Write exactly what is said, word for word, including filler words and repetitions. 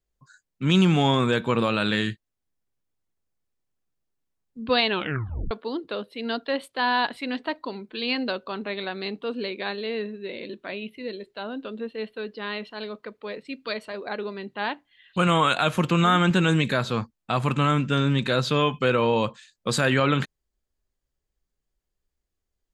Mínimo de acuerdo a la ley. Bueno, otro punto, si no te está, si no está cumpliendo con reglamentos legales del país y del estado, entonces eso ya es algo que puede, sí puedes a- argumentar. Bueno, ¿No? afortunadamente no es mi caso. Afortunadamente no es mi caso, pero, o sea, yo hablo en